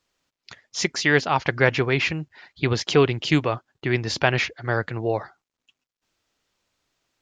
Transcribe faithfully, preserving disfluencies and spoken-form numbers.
Six years after graduation, he was killed in Cuba during the Spanish-American War.